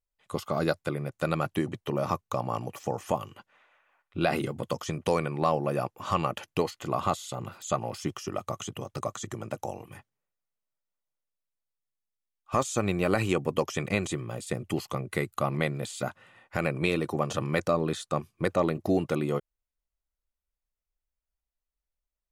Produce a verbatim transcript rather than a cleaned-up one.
koska ajattelin, että nämä tyypit tulee hakkaamaan mut for fun. Lähiöbotoksin toinen laulaja Hanad Dostila Hassan sanoo syksyllä kaksituhattakaksikymmentäkolme. Hassanin ja Lähiöbotoksin ensimmäiseen tuskan keikkaan mennessä hänen mielikuvansa metallista, metallin kuuntelijoista